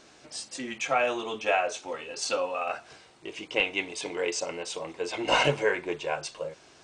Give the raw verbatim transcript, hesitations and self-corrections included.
to try a little jazz for you. So uh, if you can't give me some grace on this one, because I'm not a very good jazz player.